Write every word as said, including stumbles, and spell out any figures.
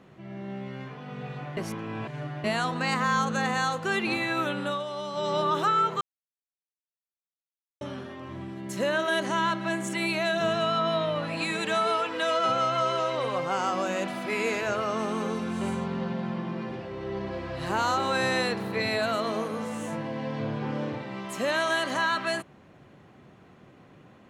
Tell me how the hell could you know how the till it happens to you, you don't know how it feels, how it feels till it happens.